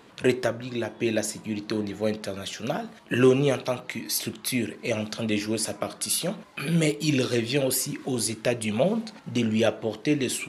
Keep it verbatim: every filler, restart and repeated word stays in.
rétablir la paix et la sécurité au niveau international. L'ONU en tant que structure est en train de jouer sa partition, mais il revient aussi aux États du monde de lui apporter le soutien